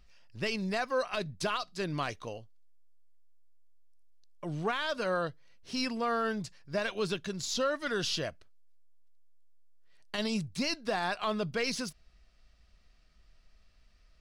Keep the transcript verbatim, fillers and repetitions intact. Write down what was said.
They never adopted Michael. Rather, he learned that it was a conservatorship. And he did that on the basis